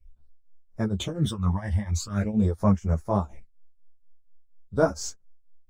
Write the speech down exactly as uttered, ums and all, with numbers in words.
and the terms on the right-hand side only a function of phi. Thus,